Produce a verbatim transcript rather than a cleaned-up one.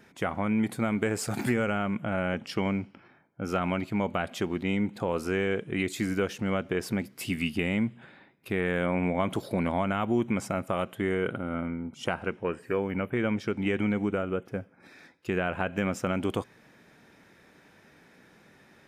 جهان میتونم به حساب بیارم، چون زمانی که ما بچه بودیم تازه یه چیزی داشت میومد به اسم تیوی گیم که اون موقع هم تو خونه ها نبود، مثلا فقط توی شهر بازی ها و اینا پیدا میشد. یه دونه بود البته که در حد مثلا دو تا